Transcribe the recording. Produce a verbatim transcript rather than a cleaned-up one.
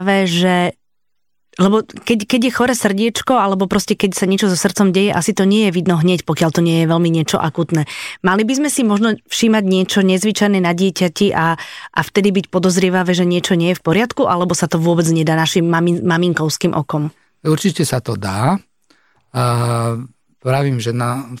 že lebo keď, keď je chore srdiečko, alebo proste keď sa niečo so srdcom deje, asi to nie je vidno hneď, pokiaľ to nie je veľmi niečo akutné. Mali by sme si možno všímať niečo nezvyčajné na dieťati a, a vtedy byť podozrievavé, že niečo nie je v poriadku, alebo sa to vôbec nedá našim mami, maminkovským okom? Určite sa to dá. A pravím, že na